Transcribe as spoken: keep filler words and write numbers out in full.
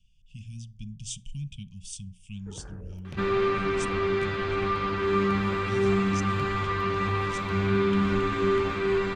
He has been disappointed of some friends through how he has spoken to him.